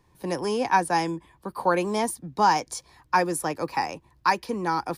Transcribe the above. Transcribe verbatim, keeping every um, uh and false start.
definitely as I'm recording this, but I was like, okay, I cannot